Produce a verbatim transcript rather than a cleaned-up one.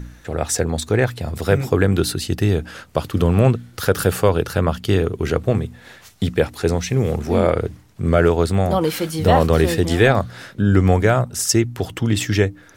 sur le harcèlement scolaire, qui est un vrai mmh. problème de société partout dans le monde, très très fort et très marqué au Japon, mais hyper présent chez nous. On le voit mmh. malheureusement dans les faits divers. Dans, dans les faits divers. Le manga, c'est pour tous les sujets.